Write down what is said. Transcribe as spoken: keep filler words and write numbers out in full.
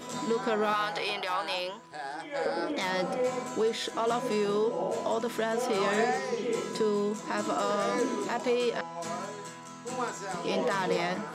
look around in Liaoning. And wish all of you, all the friends here, to have a happy in Dalian.